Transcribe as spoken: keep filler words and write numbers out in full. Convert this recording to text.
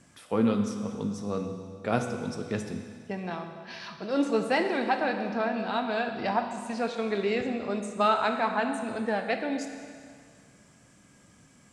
freuen uns auf unseren Gast, auf unsere Gästin. Genau. Und unsere Sendung hat heute einen tollen Namen. Ihr habt es sicher schon gelesen, und zwar Anker Hansen und der Rettungs